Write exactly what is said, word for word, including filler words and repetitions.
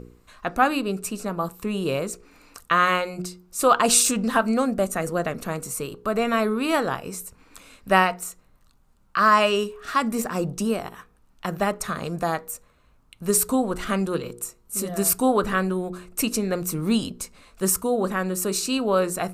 I've probably been teaching about three years. And so I should have known better is what I'm trying to say. But then I realized that I had this idea at that time that the school would handle it. So yeah. the school would handle teaching them to read. The school would handle. So she was, I